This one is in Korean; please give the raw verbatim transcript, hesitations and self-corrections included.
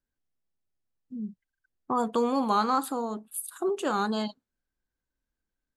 음. 아, 너무 많아서 삼 주 안에